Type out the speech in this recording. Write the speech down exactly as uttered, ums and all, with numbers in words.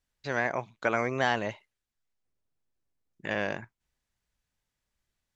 ใช่ไหมโอ้กำลังวิ่งหน้าเลยเออ